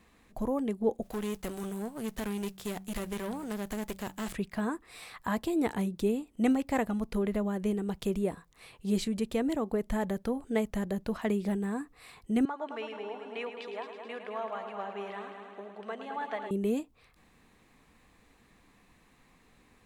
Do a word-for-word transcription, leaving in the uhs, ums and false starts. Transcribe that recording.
Korwo nĩguo ũkũrĩte mũno gĩtarũ-inĩ kĩa irathĩro na gatagatĩ ka Afrika, Akenya aingĩ nĩ maikaraga mũtũrĩre wa thĩna makĩria. Gĩcunjĩ kĩa mĩrongo ĩtandatũ na ĩtandatũ harĩ igana nĩ magũmĩirwo nĩ ũkĩa nĩ ũndũ wa wagi wa wĩra, ungumania wathani-inĩ